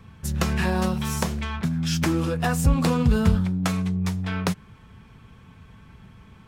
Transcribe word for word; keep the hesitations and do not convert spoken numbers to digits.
Herz, spüre es im Grunde.